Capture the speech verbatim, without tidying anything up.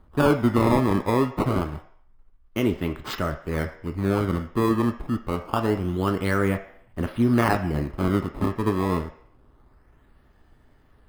Tag the dawn on Arg ten. Anything could start there. With more than a billion people huddled in one area, and a few madmen planning to conquer the world.